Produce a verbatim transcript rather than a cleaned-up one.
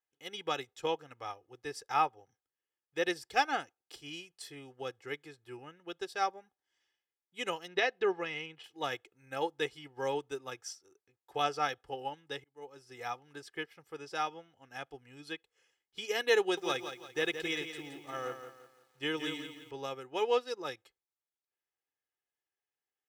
anybody talking about with this album that is kind of key to what Drake is doing with this album. You know, in that deranged, like, note that he wrote, that, like, quasi-poem that he wrote as the album description for this album on Apple Music, he ended it with, like, like, like dedicated, dedicated to, to our dearly, dearly beloved, what was it, like,